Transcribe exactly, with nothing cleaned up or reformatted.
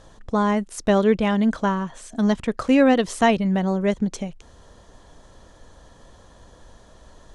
Blythe spelled her down in class and left her clear out of sight in mental arithmetic.